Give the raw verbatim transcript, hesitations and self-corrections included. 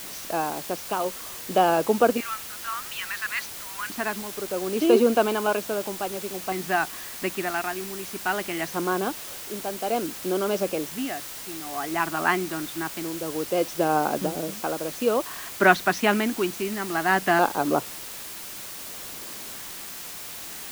s'escau de compartir-ho amb tothom i, a més a més, tu en seràs molt protagonista, sí. Juntament amb la resta de companyes i companys d'aquí de, de la ràdio municipal aquella setmana. Intentarem, no només aquells dies, sinó al llarg de l'any, doncs, anar fent un degoteig de, de celebració, però especialment coincidint amb la data, amb la